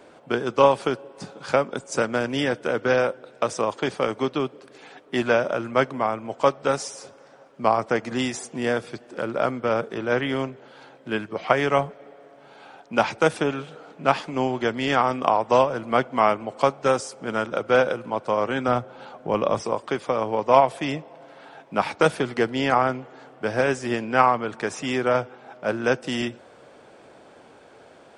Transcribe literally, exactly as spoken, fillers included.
بإضافة ثمانية آباء أساقفة جدد إلى المجمع المقدس مع تجليس نيافة الأنبا إلاريون للبحيرة. نحتفل نحن جميعا أعضاء المجمع المقدس من الآباء المطارنة والأساقفة وضعفي، نحتفل جميعا بهذه النعم الكثيرة التي